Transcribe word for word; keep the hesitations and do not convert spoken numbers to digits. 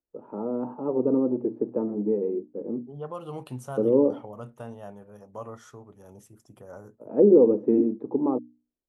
ه- هاخد انا مادة السيفتي اعمل بيها ايه، فاهم؟ هي برضه ممكن فاللي تساعدك هو بحوارات تانية يعني بره الشغل، يعني سيفتي ك... ايوه، بس تكون مع